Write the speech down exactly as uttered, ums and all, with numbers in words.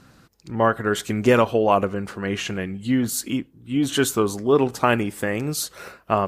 marketers can get a whole lot of information and use use just those little tiny things um,